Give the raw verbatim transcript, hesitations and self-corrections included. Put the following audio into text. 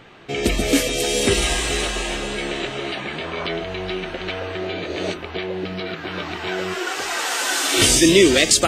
The new Xbox